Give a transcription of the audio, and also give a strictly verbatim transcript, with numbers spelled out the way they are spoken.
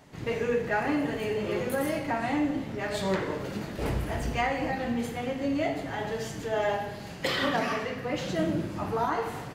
Hey, good, come in, good evening everybody, come in. Sorry about that. That's okay, you haven't missed anything yet. I just uh, put up a big question of life.